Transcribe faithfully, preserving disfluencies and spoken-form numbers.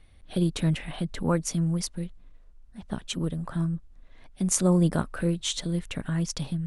Hetty turned her head towards him, whispered, "I thought you wouldn't come," and slowly got courage to lift her eyes to him.